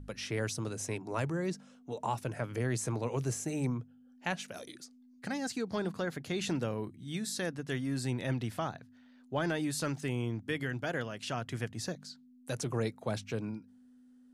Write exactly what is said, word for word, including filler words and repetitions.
but share some of the same libraries will often have very similar or the same hash values. Can I ask you a point of clarification, though? You said that they're using M D five. Why not use something bigger and better like S H A two fifty-six? That's a great question.